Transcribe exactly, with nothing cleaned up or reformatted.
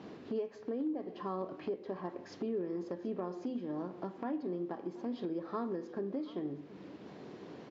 He explained that the child appeared to have experienced a febrile seizure, a frightening but essentially harmless condition.